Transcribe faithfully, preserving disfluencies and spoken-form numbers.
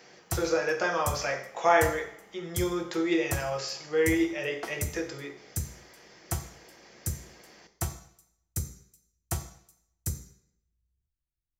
So it's like that time I was like quite new to it and I was very addic addicted to it.